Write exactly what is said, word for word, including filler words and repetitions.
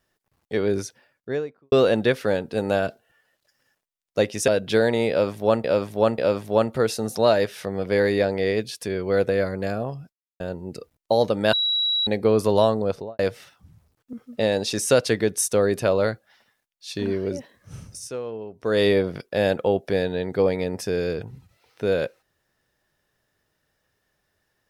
It was really cool and different in that, like you said, a journey of one of one of one person's life from a very young age to where they are now, and all the mess that goes along with life. Mm-hmm. And she's such a good storyteller. She oh, was yeah. so brave and open and going into the